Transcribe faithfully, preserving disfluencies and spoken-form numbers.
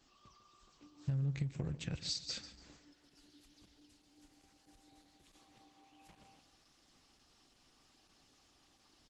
I'm looking for a chest.